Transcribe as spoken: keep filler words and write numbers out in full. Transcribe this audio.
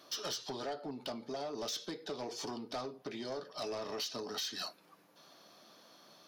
es podrà contemplar l'aspecte del frontal prior a la restauració.